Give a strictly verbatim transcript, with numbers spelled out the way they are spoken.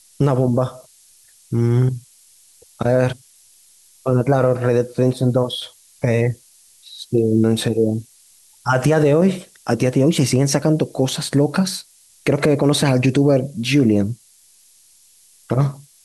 Una bomba. Mm, a ver. Bueno, claro, Red Dead Redemption dos. Eh, sí, no, en serio. A día de hoy, a día de hoy se siguen sacando cosas locas. Creo que conoces al youtuber Julian, ¿no?